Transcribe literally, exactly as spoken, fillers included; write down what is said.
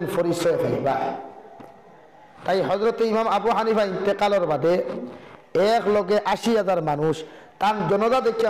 পরিচয় পাইবা। তাই হযরত ইমাম আবু হানিফা ইন্তেকালের বাদে এক লগে আশি হাজার মানুষ তার জনতা দেখে